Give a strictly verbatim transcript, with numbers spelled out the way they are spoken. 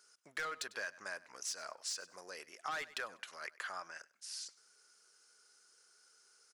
Go to bed, mademoiselle, said Milady. I don't like comments.